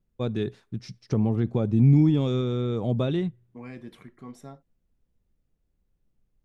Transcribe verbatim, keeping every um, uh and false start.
Quoi, des... tu, tu as mangé quoi? Des nouilles euh, emballées? Ouais, des trucs comme ça.